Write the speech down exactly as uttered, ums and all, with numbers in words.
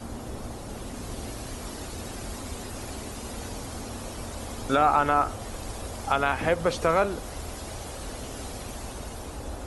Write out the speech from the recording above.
لا انا انا احب اشتغل.